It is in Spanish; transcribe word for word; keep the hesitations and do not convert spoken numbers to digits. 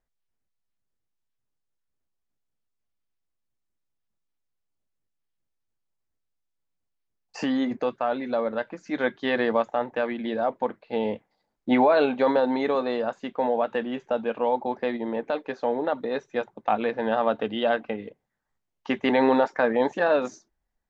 Sí, total, y la verdad que sí requiere bastante habilidad porque igual yo me admiro de así como bateristas de rock o heavy metal que son unas bestias totales en esa batería que, que tienen unas cadencias